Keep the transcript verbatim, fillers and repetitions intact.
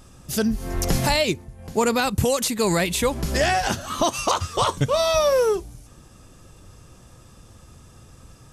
Hey, what about Portugal, Rachel? Yeah.